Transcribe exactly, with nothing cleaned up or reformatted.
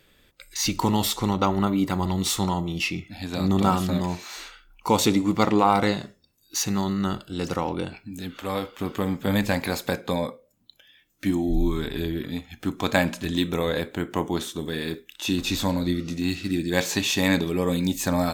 si conoscono da una vita ma non sono amici, esatto, non hanno cose di cui parlare se non le droghe. Probabilmente anche l'aspetto più, eh, più potente del libro è proprio questo, dove ci, ci sono di, di, di diverse scene dove loro iniziano a,